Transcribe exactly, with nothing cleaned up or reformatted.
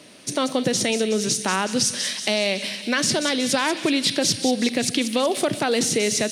estão acontecendo nos estados, é, nacionalizar políticas públicas que vão fortalecer esse